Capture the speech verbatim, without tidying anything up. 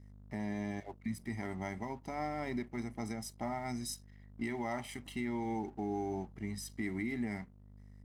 É, o príncipe Harry vai voltar e depois vai fazer as pazes. E eu acho que o, o príncipe William